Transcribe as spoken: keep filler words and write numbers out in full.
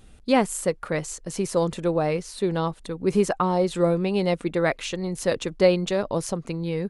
"Yes," said Chris, as he sauntered away soon after, with his eyes roaming in every direction in search of danger or something new.